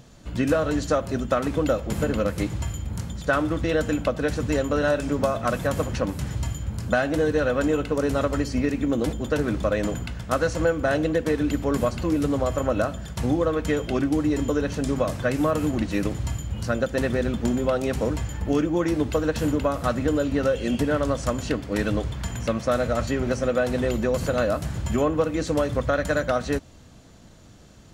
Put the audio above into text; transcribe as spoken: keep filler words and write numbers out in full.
ജില്ലാ രജിസ്ട്രാർ ഇത് തള്ളിക്കൊണ്ട് ഉത്തരവിറക്കി. സ്റ്റാമ്പ് ഡ്യൂട്ടി ഇനത്തിൽ പത്ത് ലക്ഷത്തി എൺപതിനായിരം രൂപ അടയ്ക്കാത്ത പക്ഷം ബാങ്കിനെതിരെ റവന്യൂ റിക്കവറി നടപടി സ്വീകരിക്കുമെന്നും ഉത്തരവിൽ പറയുന്നു. അതേസമയം ബാങ്കിന്റെ പേരിൽ ഇപ്പോൾ വസ്തു ഇല്ലെന്ന് മാത്രമല്ല, ഭൂവുടമയ്ക്ക് ഒരു കോടി എൺപത് ലക്ഷം രൂപ കൈമാറുക കൂടി ചെയ്തു. സംഘത്തിന്റെ പേരിൽ ഭൂമി വാങ്ങിയപ്പോൾ ഒരു കോടി മുപ്പത് ലക്ഷം രൂപ അധികം നൽകിയത് എന്തിനാണെന്ന സംശയം ഉയരുന്നു. സംസ്ഥാന കാർഷിക വികസന ബാങ്കിന്റെ ഉദ്യോഗസ്ഥനായ ജോൺ വർഗീസുമായി കൊട്ടാരക്കര കാർഷിക